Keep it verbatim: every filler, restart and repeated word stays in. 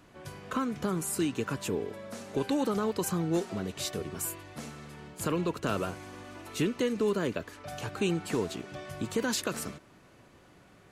肝胆膵外科長後藤田直人さんをお招きしております。サロンドクターは順天堂大学客員教授池田志角さん。